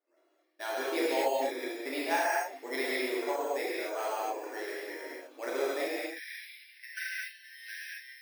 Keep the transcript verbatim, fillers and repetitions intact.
Now, with the Evolve to the Infinity Pack, we're going to give you a couple things that allow